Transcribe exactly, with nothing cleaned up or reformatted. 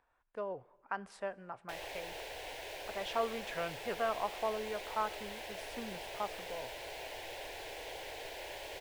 Go, uncertain of my fate, but I shall return hither or follow your party as soon as possible.